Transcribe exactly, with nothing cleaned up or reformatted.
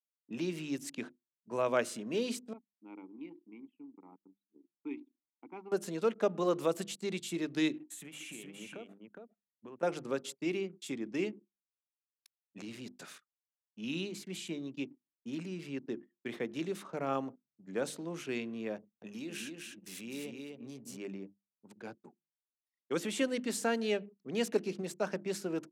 левитских, глава семейства наравне с меньшим братом своим. То есть, оказывается, не только было двадцать четыре череды священников, было также двадцать четыре череды левитов. И священники, и левиты приходили в храм для служения лишь две недели в году. И вот Священное Писание в нескольких местах описывает,